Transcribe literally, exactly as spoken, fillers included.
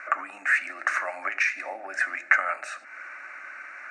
green field from which he always returns.